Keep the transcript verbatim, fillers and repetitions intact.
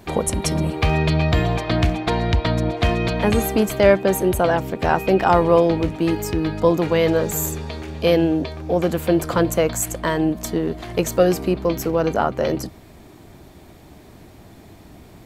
important to me. As a speech therapist in South Africa, I think our role would be to build awareness in all the different contexts and to expose people to what is out there and to